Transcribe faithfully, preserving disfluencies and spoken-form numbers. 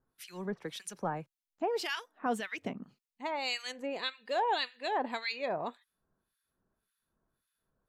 Fuel restrictions apply. Hey, Michelle. How's everything? Hey, Lindsay. I'm good. I'm good. How are you?